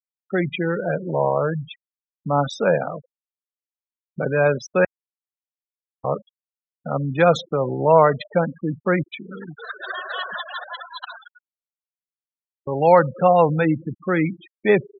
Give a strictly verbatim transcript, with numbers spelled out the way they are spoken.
preacher at large myself. But as things out, I'm just a large country preacher. The Lord called me to preach fifty